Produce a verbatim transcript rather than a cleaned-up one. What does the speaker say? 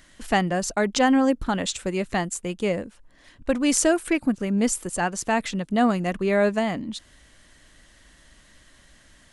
Offenders are generally punished for the offense they give, but we so frequently miss the satisfaction of knowing that we are avenged.